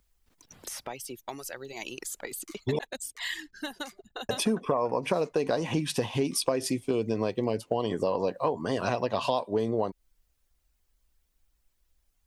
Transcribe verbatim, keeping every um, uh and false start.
Spicy. Almost everything I eat is spicy. Yes. Too, probably. I'm trying to think. I used to hate spicy food. And then, like, in my twenties, I was like, oh, man, I had, like, a hot wing one.